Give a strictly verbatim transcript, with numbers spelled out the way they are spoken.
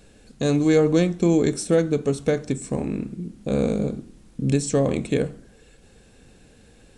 And we are going to extract the perspective from uh, this drawing here.